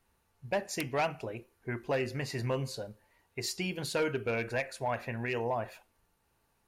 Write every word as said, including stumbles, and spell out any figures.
Betsy Brantley, who plays Missus Munson, is Steven Soderbergh's ex-wife in real life.